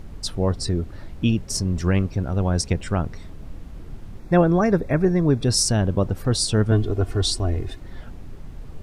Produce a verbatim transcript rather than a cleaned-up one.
for to eat and drink and otherwise get drunk. Now, in light of everything we've just said about the first servant or the first slave,